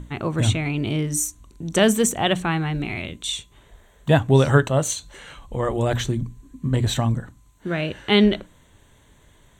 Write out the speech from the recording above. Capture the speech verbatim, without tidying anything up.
my oversharing yeah. is, does this edify my marriage? Yeah. Will it hurt us, or it will actually make us stronger? Right. And